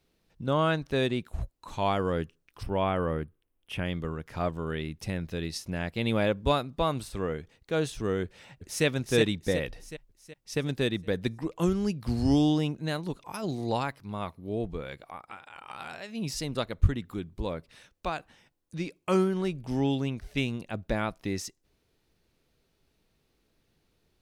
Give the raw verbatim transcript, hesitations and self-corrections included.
nine thirty cryo, cryo chamber recovery, ten thirty snack. Anyway, it bums through, goes through, seven thirty bed. seven thirty bed. The gr- only grueling... Now, look, I like Mark Wahlberg. I, I, I think he seems like a pretty good bloke. But the only grueling thing about this